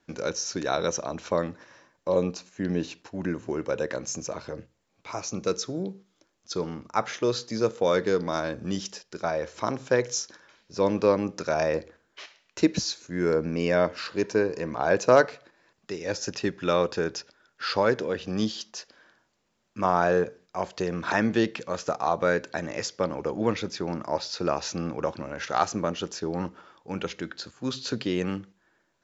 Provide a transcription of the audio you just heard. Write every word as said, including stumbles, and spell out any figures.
als zu Jahresanfang und fühle mich pudelwohl bei der ganzen Sache. Passend dazu zum Abschluss dieser Folge mal nicht drei Fun Facts, sondern drei Tipps für mehr Schritte im Alltag. Der erste Tipp lautet: Scheut euch nicht, mal auf dem Heimweg aus der Arbeit eine S-Bahn- oder U-Bahn-Station auszulassen oder auch nur eine Straßenbahnstation und ein Stück zu Fuß zu gehen.